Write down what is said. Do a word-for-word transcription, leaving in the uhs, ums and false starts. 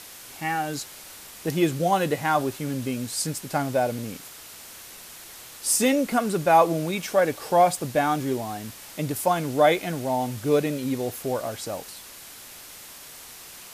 has, that he has wanted to have with human beings since the time of Adam and Eve. Sin comes about when we try to cross the boundary line and define right and wrong, good and evil for ourselves.